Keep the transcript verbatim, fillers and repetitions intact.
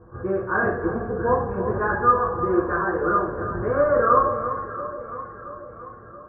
Que, a ver, es un cupón, en este caso, de caja de bronca, pero